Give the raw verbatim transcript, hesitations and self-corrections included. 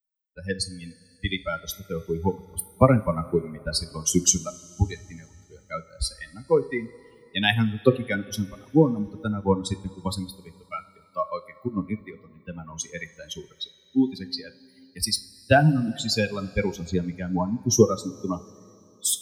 että Helsingin tilipäätös toteutui huomattavasti parempana kuin mitä silloin syksyllä budjettineuvotteluja käytäessä ennakoitiin. Ja näinhän on toki käynyt useampana vuonna, mutta tänä vuonna sitten, kun vasemmistoliitto päätti ottaa oikein kunnon irtioton, niin tämä nousi erittäin suureksi uutiseksi. Ja siis tämähän on yksi sellainen perusasia, mikä mua niin suoraan sanottuna